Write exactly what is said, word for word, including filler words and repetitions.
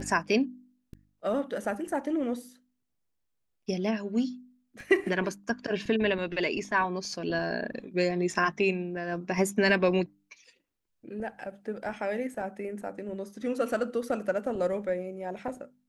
ساعتين؟ اه بتبقى ساعتين ساعتين ونص. يا لهوي، ده انا بستكتر الفيلم لما بلاقيه ساعة ونص ولا يعني ساعتين، أنا بحس ان انا بموت. لا بتبقى حوالي ساعتين ساعتين ونص، في مسلسلات توصل لثلاثة الا ربع يعني على حسب.